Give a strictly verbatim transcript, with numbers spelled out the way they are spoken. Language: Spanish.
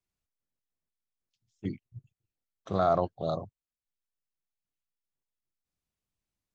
Sí, claro, claro.